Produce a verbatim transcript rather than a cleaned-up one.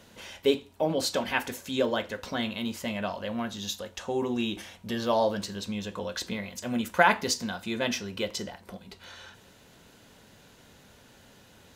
They almost don't have to feel like they're playing anything at all. They want it to just like totally dissolve into this musical experience. And when you've practiced enough, you eventually get to that point.